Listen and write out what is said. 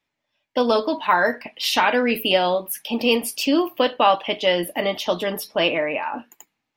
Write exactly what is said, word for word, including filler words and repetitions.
The local park, Shottery Fields, contains two football pitches and a children's play area.